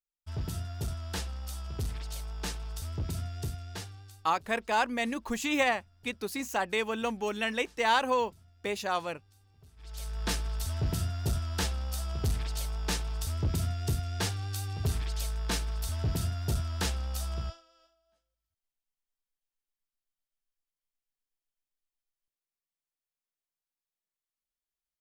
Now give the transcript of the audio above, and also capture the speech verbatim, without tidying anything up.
ਆਖ਼ਰਕਾਰ, ਮੈਨੂੰ ਖੁਸ਼ੀ ਹੈ ਕਿ ਤੁਸੀਂ ਸਾਡੇ ਵੱਲੋਂ ਬੋਲਣ ਲਈ ਤਿਆਰ ਹੋ ਪੇਸ਼ਾਵਰ